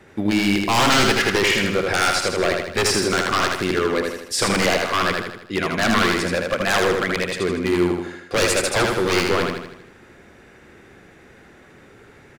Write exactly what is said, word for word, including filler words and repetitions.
we honor the tradition of the past of like, this is an iconic theater with so many iconic, you know, memories in it, but now we're bringing it to a new place that's hopefully going